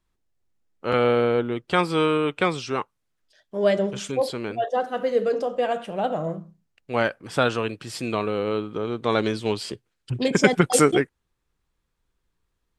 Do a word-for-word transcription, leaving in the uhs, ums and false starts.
Euh, le quinze, euh, quinze juin. Ouais, donc Je je fais une pense qu'on va semaine. déjà attraper des bonnes températures là-bas, hein. Ouais, ça, j'aurai une piscine dans le, dans, dans la maison aussi. Mais tu as déjà Donc, ça, été? c'est-